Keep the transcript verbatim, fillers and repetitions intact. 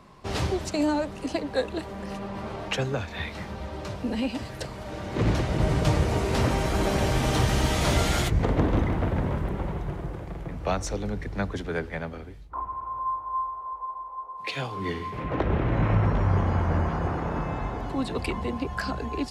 मुझे यहाँ अकेले डर लगता है। जल्द आ जाएंगे। नहीं है तो इन पांच सालों में कितना कुछ बदल गया ना भाभी। क्या हो गया ये? पूजो के दिन ही खा गई